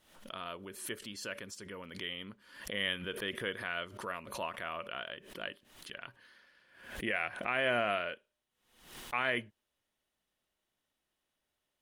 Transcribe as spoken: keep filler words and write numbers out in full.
uh, with fifty seconds to go in the game, and that they could have ground the clock out. I, I yeah, yeah. I, uh, I.